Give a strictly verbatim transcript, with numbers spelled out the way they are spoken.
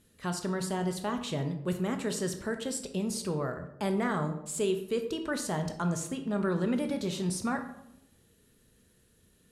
Customer satisfaction with mattresses purchased in-store. And now, save fifty percent on the Sleep Number limited edition smart